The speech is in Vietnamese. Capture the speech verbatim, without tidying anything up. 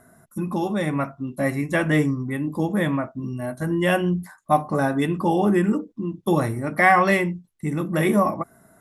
biến cố về mặt tài chính gia đình, biến cố về mặt à, thân nhân, hoặc là biến cố đến lúc tuổi nó cao lên thì lúc đấy họ